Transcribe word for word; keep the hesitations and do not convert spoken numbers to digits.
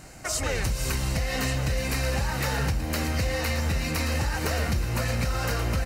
Anything could happen. Anything could happen. We're gonna